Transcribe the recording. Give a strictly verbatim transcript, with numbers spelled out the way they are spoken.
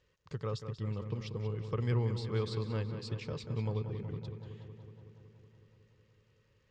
как раз таки именно в том, что мы формируем свое сознание сейчас, мы молодые люди.